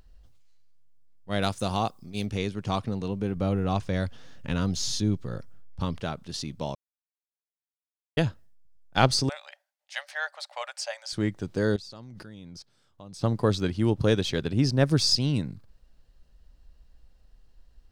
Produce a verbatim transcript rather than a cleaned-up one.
Right off the hop, me and Paige were talking a little bit about it off air, and I'm super pumped up to see ball. Yeah, absolutely. Jim Furyk was quoted saying this week that there are some greens on some courses that he will play this year that he's never seen.